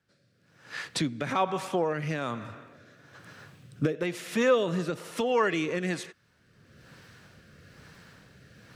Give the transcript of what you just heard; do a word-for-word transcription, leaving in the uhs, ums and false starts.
to bow before him. They, they feel his authority and his